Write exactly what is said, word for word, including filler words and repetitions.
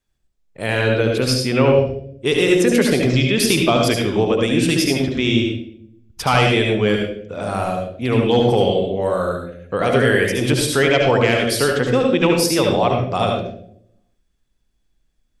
And uh, just, you know, it, it's interesting because you do see bugs at Google, but they usually seem to be tied in with, uh, you know, local or, or other areas. In just straight up organic search, I feel like we don't see a lot of bug.